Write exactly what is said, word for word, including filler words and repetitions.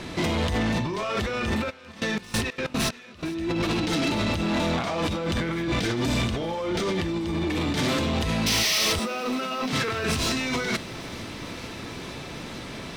благодарен всем святым, а закрытым волею за нам красивых